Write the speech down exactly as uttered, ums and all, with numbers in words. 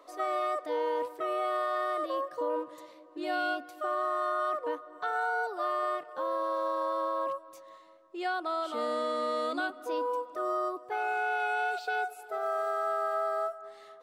Sveter fröhlich kom mit Farbe aller Art. Ja, la, la, Schöne Zeit, du bist jetzt da.